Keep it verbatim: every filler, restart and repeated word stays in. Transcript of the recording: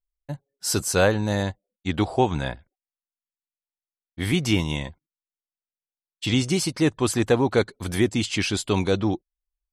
социальное и духовное. Введение. Через десять лет после того, как в две тысячи шестом году